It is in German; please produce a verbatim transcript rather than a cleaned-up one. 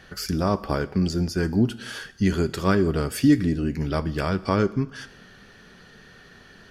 Maxillarpalpen sind sehr gut, ihre drei- oder viergliedrigen Labialpalpen